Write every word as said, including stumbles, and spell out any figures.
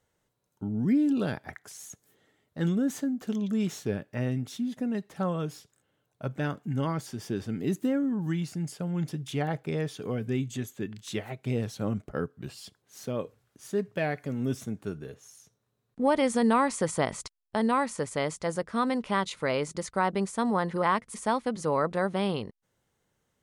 relax and listen to Lisa, and she's going to tell us about narcissism. Is there a reason someone's a jackass, or are they just a jackass on purpose? So sit back and listen to this. What is a narcissist? A narcissist is a common catchphrase describing someone who acts self-absorbed or vain.